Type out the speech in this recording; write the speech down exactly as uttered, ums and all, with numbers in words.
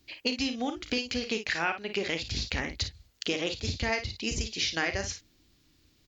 In die Mundwinkel gegrabene Gerechtigkeit. Gerechtigkeit, die sich die Schneiders